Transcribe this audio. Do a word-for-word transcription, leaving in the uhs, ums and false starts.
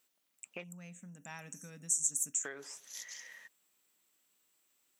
Getting away from the bad or the good, this is just the truth.